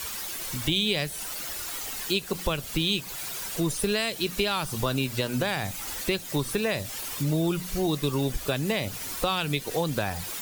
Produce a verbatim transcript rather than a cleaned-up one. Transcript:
D S एक प्रतीक कुसलै इतिहास बनी जंदा है ते कुसलै मूलभूत रूप कन्नै धार्मिक होंदा है।